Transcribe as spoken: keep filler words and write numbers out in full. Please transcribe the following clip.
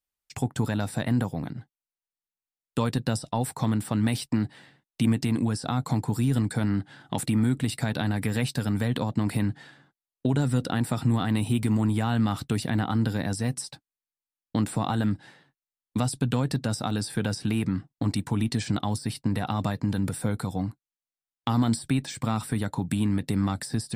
struktureller Veränderungen. Deutet das Aufkommen von Mächten, die mit den U S A konkurrieren können, auf die Möglichkeit einer gerechteren Weltordnung hin, oder wird einfach nur eine Hegemonialmacht durch eine andere ersetzt? Und vor allem, was bedeutet das alles für das Leben und die politischen Aussichten der arbeitenden Bevölkerung? Arman Speth sprach für Jacobin mit dem marxistischen